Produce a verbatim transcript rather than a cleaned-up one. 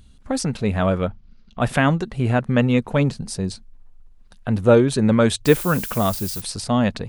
Presently, however, I found that he had many acquaintances, and those in the most different classes of society.